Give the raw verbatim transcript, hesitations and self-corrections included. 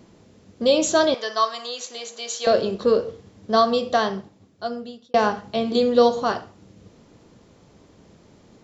Names found in the nominees' list this year include Naomi Tan, Ng Bee Kia, and Lim Loh Huat.